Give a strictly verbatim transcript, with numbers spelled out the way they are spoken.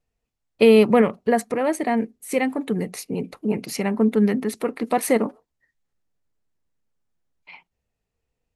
Eh, bueno, las pruebas eran, sí eran contundentes, miento, miento, sí eran contundentes porque el parcero,